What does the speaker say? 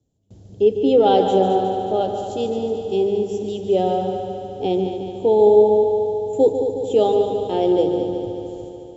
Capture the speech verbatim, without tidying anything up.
A P Rajah, Toh Chin and Sylvia, and Fook Cheong Alan.